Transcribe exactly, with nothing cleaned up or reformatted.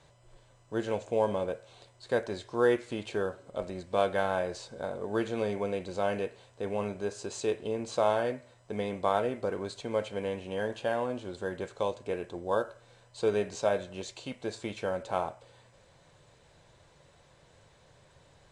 original form of it. It's got this great feature of these bug eyes. Uh, originally when they designed it, they wanted this to sit inside the main body, but it was too much of an engineering challenge. It was very difficult to get it to work, so they decided to just keep this feature on top.